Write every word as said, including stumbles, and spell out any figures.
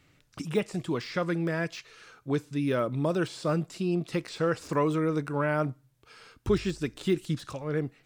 He gets into a shoving match with the uh, mother-son team, takes her, throws her to the ground, pushes the kid, keeps calling him